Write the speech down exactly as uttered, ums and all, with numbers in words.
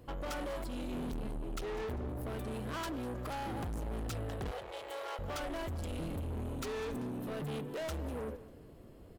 apology for the harm you caused me. No apology for the pain you